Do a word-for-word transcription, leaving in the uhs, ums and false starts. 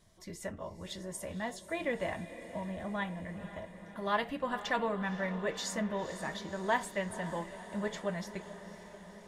to symbol, which is the same as greater than, only a line underneath it. A lot of people have trouble remembering which symbol is actually the less than symbol and which one is the